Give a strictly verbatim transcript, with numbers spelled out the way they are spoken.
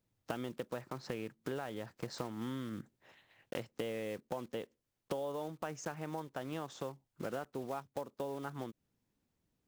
También te puedes conseguir playas que son, mmm, este, ponte todo un paisaje montañoso, ¿verdad? Tú vas por todas unas montañas